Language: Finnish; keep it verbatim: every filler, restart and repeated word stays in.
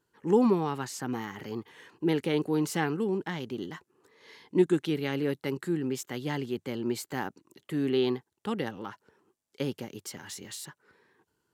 Lumoavassa määrin, melkein kuin Saint-Loux'n äidillä. Nykykirjailijoiden kylmistä jäljitelmistä tyyliin todella, eikä itse asiassa.